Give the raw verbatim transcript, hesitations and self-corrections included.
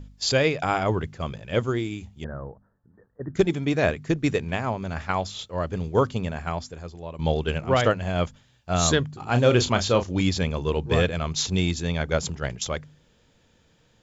say I were to come in every, you know, it couldn't even be that. It could be that now I'm in a house, or I've been working in a house that has a lot of mold in it. I'm right. starting to have, um, symptoms. I notice myself wheezing a little bit, right. and I'm sneezing. I've got some drainage. So I